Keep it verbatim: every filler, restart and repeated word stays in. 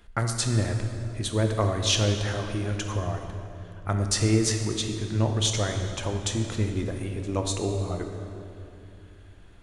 As to Neb, his red eyes showed how he had cried, and the tears which he could not restrain told too clearly that he had lost all hope.